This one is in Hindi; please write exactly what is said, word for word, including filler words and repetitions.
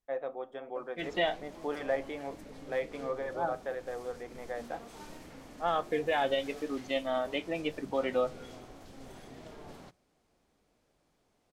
ऐसा बहुत जन बोल रहे थे। पूरी लाइटिंग लाइटिंग वगैरह बहुत अच्छा रहता है उधर देखने का ऐसा। हाँ फिर से आ जाएंगे, फिर उज्जैन देख लेंगे, फिर कॉरिडोर।